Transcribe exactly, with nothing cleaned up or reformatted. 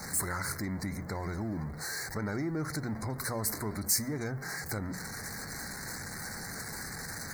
Rechte im digitalen Raum. Wenn auch ihr möchtet einen Podcast produzieren, dann